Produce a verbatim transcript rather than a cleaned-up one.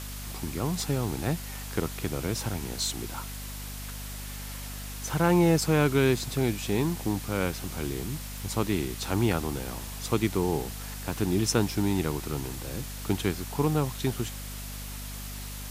풍경 서영은의 그렇게 너를 사랑해였습니다. 사랑의 서약을 신청해 주신 공팔삼팔 님, 서디 잠이 안 오네요. 서디도 같은 일산 주민이라고 들었는데 근처에서 코로나 확진 소식